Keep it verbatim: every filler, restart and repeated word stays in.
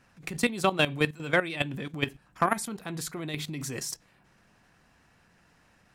continues on then with the very end of it with harassment and discrimination exist.